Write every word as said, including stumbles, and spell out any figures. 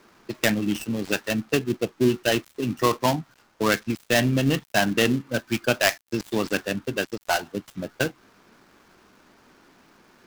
the cannulation was attempted with a full type introtrom for at least ten minutes, and then a pre-cut access was attempted as a salvage method.